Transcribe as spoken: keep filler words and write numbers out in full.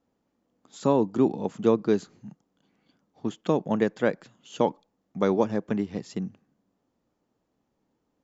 saw a group of joggers who stopped on their tracks shocked by what happened they had seen